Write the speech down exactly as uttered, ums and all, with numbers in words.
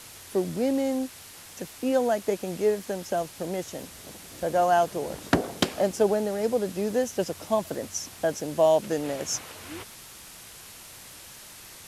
for women to feel like they can give themselves permission to go outdoors. And so when they're able to do this, there's a confidence that's involved in this.